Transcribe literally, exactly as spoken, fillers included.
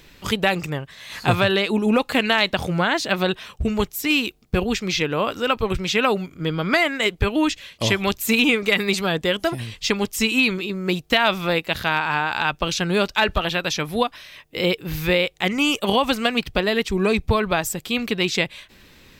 נוחי דנקנר, אבל הוא לא קנה את החומש, אבל הוא מוציא פירוש משלו, זה לא פירוש משלו, הוא מממן פירוש שמוציאים, כן, נשמע יותר טוב, שמוציאים עם מיטב ככה הפרשנויות על פרשת השבוע, ואני רוב הזמן מתפללת שהוא לא ייפול בעסקים, כדי ש...